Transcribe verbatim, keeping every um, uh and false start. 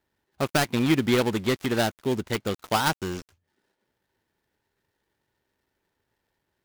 affecting you to be able to get you to that school to take those classes.